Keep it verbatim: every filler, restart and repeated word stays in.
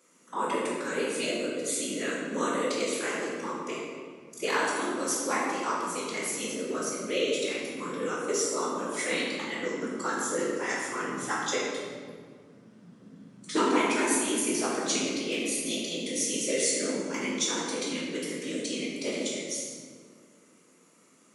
ordered to curry favor with Caesar, murdered his rival Pompey. The outcome was quite the opposite, as Caesar was enraged at the murder of his former friend and a Roman consul by a foreign subject. Cleopatra seized this opportunity and sneaked into Caesar's room and enchanted him with her beauty and intelligence.